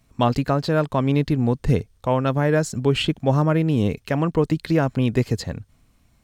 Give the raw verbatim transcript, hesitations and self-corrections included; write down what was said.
Multicultural কমিউনিটির মধ্যে corona virus বৈশ্বিক মহামারী নিয়ে কেমন প্রতিক্রিয়া আপনি দেখেছেন?